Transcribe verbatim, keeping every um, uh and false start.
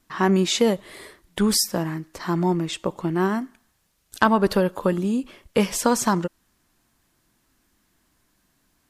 همیشه دوست دارن تمامش بکنن، اما به طور کلی احساسم رو